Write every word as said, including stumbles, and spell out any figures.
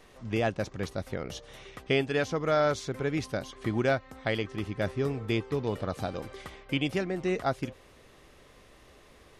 de altas prestacións. Entre as obras previstas figura a electrificación de todo o trazado. Inicialmente a circulación